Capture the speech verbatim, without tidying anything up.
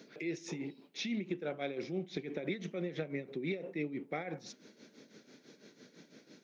esse time que trabalha junto, Secretaria de Planejamento e a T U e Pardes,